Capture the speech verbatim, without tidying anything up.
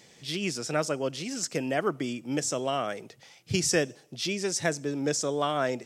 Jesus. And I was like, well, Jesus can never be misaligned. He said, Jesus has been misaligned